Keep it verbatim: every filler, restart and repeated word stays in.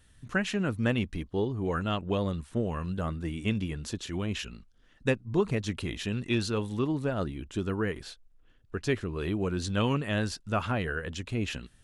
Impression of many people who are not well informed on the Indian situation that book education is of little value to the race, particularly what is known as the higher education.